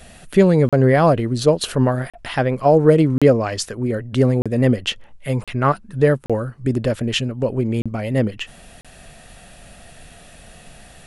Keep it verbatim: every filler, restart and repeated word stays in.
feeling of unreality results from our having already realized that we are dealing with an image, and cannot therefore be the definition of what we mean by an image.